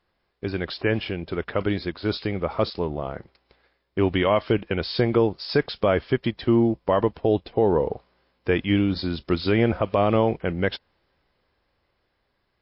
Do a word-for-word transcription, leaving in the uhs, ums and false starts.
is an extension to the company's existing The Hustler line. It will be offered in a single six by fifty-two barber pole Toro that uses Brazilian Habano and Mexican